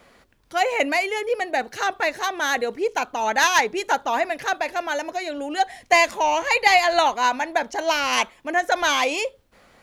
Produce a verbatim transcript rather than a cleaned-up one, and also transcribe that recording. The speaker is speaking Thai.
เคยเห็นไหมเรื่องที่มันแบบข้ามไปข้ามมาเดี๋ยวพี่ตัดต่อได้พี่ตัดต่อให้มันข้ามไปข้ามมาแล้วมันก็ยังรู้เรื่องแต่ขอให้ไดอะล็อกอ่ะมันแบบฉลาดมันทันสมัย